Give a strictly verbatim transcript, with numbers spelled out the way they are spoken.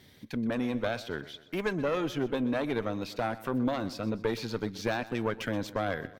to many investors, even those who have been negative on the stock for months on the basis of exactly what transpired.